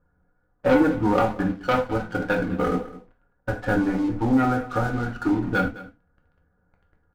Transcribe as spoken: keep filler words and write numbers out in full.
Elliott grew up in southwestern Edinburgh, attending Bungalet Primary School then.